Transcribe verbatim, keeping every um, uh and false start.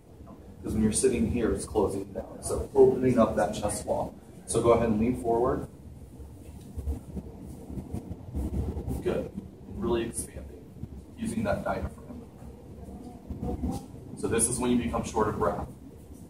Because when you're sitting here, it's closing down. So opening up that chest wall. So go ahead and lean forward. Good. Really expanding, using that diaphragm. So this is when you become short of breath.